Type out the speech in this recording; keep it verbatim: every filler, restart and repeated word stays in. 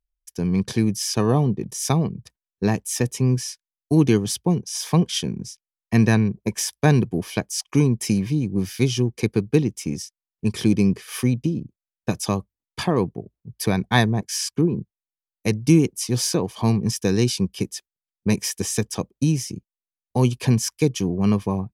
system includes surrounded sound, light settings, audio response functions, and an expandable flat-screen T V with visual capabilities, including three D, that are comparable to an IMAX screen. A do-it-yourself home installation kit makes the setup easy, or you can schedule one of our